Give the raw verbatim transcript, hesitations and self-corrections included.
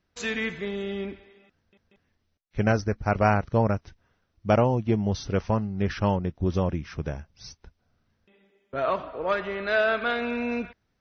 که نزد پروردگارت برای مسرفان نشان گذاری شده است. فأخرجنا من